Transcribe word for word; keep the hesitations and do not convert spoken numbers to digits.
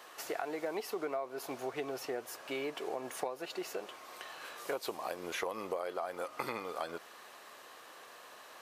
Dass die Anleger nicht so genau wissen, wohin es jetzt geht und vorsichtig sind? Ja, zum einen schon, weil eine, eine